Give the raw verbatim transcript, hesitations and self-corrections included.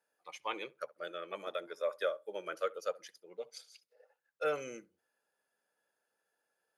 nach Spanien. Habe meiner Mama dann gesagt: „Ja, hol mal mein Zeugnis ab und schick's mir rüber.“ Ähm